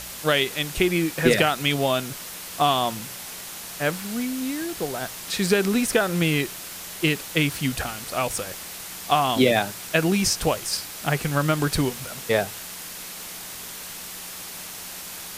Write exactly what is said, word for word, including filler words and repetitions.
right? And Katie has yeah. gotten me one um, every year. The last, she's at least gotten me it a few times, I'll say. Um, yeah. At least twice. I can remember two of them. Yeah.